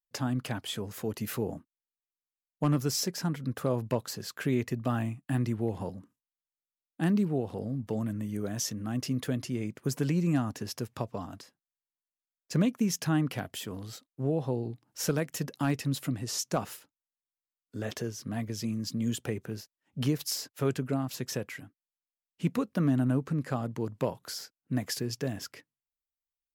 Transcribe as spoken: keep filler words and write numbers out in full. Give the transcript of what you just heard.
Time Capsule forty-four, one of the six hundred twelve boxes created by Andy Warhol. Andy Warhol, born in the U S in nineteen twenty-eight, was the leading artist of pop art. To make these time capsules, Warhol selected items from his stuff: letters, magazines, newspapers, gifts, photographs, et cetera. He put them in an open cardboard box next to his desk.